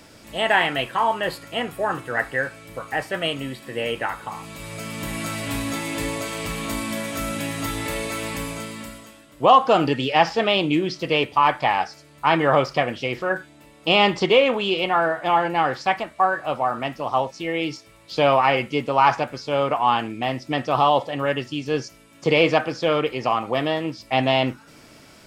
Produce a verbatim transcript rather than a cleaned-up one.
and I am a columnist and forums director for S M A News Today dot com. Welcome to the S M A News Today podcast. I'm your host, Kevin Schaefer, and today we in our are in our second part of our mental health series. So I did the last episode on men's mental health and rare diseases. Today's episode is on women's, and then